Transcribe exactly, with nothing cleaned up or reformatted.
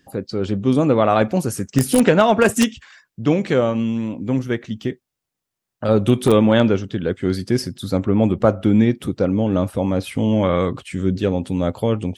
En fait, j'ai besoin d'avoir la réponse à cette question canard en plastique. Donc, euh, donc je vais cliquer. Euh, d'autres moyens d'ajouter de la curiosité, c'est tout simplement de pas donner totalement l'information euh, que tu veux dire dans ton accroche. Donc,